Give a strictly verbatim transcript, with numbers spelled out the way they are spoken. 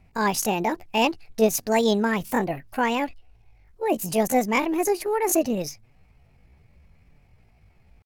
I stand up and, displaying my thunder, cry out, "Well, it's just as Madam has assured us it is."